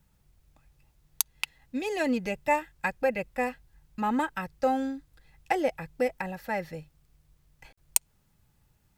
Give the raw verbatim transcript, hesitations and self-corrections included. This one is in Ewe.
Milioni ɖeka akpe ɖeka mama atɔ̃ ŋu ele akpe alafa eve.